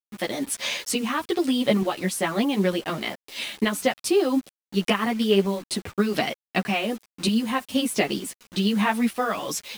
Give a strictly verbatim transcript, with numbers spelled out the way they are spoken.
confidence. So you have to believe in what you're selling and really own it. Now, step two, you got to be able to prove it. Okay. Do you have case studies? Do you have referrals?